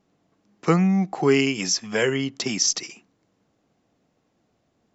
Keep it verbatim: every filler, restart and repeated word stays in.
Png kueh is very tasty.